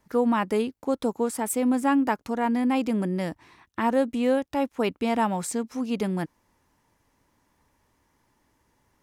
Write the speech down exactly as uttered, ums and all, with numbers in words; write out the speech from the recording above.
गौ मादै गथ'खौ सासे मोजां डाक्टरानो नायदोंमोननो, आरो बियो टाइफयेड बेरामावसो भुगिदोंमोन.